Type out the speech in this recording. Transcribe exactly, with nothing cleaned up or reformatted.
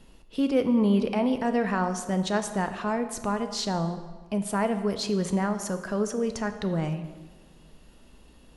He didn't need any other house than just that hard spotted shell, inside of which he was now so cozily tucked away.